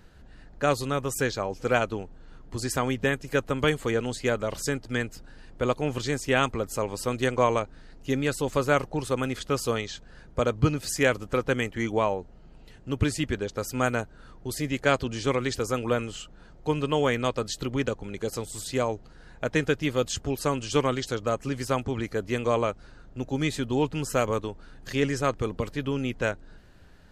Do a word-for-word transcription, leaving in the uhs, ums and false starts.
caso nada seja alterado. Posição idêntica também foi anunciada recentemente pela Convergência Ampla de Salvação de Angola, que ameaçou fazer recurso a manifestações para beneficiar de tratamento igual. No princípio desta semana, o Sindicato dos Jornalistas Angolanos condenou em nota distribuída à comunicação social a tentativa de expulsão dos jornalistas da televisão pública de Angola no comício do último sábado, realizado pelo Partido UNITA,